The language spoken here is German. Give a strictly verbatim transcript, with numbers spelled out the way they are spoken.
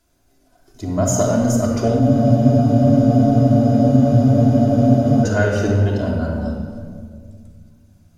Die Masse eines Atomteilchen miteinander.